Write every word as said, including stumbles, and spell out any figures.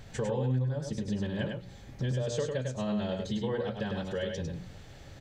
control in the mouse. You can zoom in and out. There's uh, shortcuts on uh, the keyboard, up, down, left, right, and